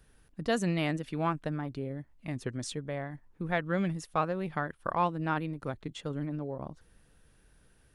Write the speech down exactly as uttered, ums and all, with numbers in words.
"A dozen Nans if you want them, my dear," answered Mister Bear, who had room in his fatherly heart for all the naughty, neglected children in the world.